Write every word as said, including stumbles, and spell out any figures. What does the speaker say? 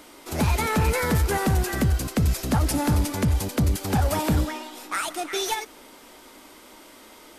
Don't know. Away. I could be your